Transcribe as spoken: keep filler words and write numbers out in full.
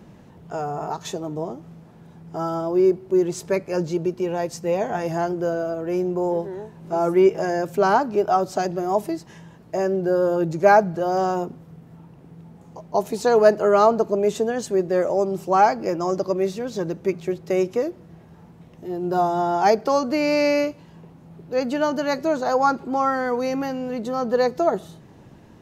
uh, actionable. Uh, we, we respect L G B T rights there. I hang the rainbow mm-hmm. uh, re, uh, flag outside my office. And the uh, GAD uh, officer went around the commissioners with their own flag, and all the commissioners had the pictures taken. And uh, I told the regional directors, I want more women regional directors.